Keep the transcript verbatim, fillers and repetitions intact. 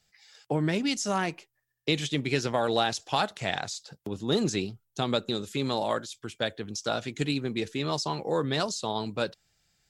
Or maybe it's like interesting because of our last podcast with Lindsay, talking about, you know, the female artist perspective and stuff. It could even be a female song or a male song, but